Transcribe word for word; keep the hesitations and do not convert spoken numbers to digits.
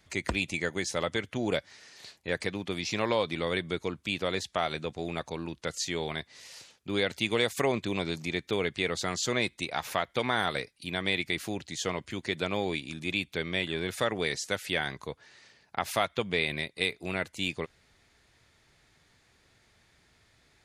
che critica questa l'apertura. È accaduto vicino Lodi, lo avrebbe colpito alle spalle dopo una colluttazione. Due articoli a fronte, uno del direttore Piero Sansonetti, ha fatto male, in America i furti sono più che da noi, il diritto è meglio del Far West, a fianco ha fatto bene, e un articolo